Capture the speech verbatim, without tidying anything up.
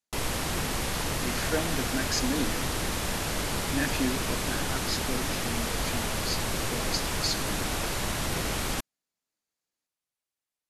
a friend of Maximilian, nephew of the Habsburg king Charles the First of Spain.